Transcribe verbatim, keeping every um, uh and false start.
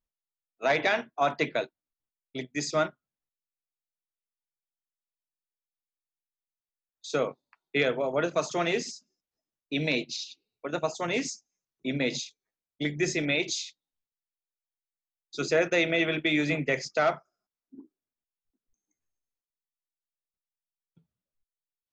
Write an article. Click this one. So here, what is the first one is image. What is the first one is image. Click this image. So select the image. Will be using desktop.